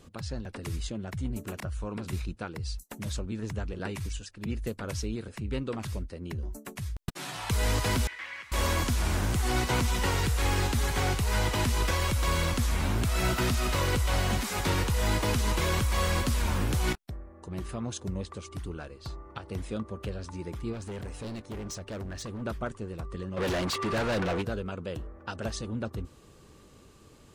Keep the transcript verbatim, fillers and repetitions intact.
pasa en la televisión latina y plataformas digitales. No olvides darle like y suscribirte para seguir recibiendo más contenido. Comenzamos con nuestros titulares. Atención, porque las directivas de R C N quieren sacar una segunda parte de la telenovela inspirada en la vida de Marvel. Habrá segunda temporada.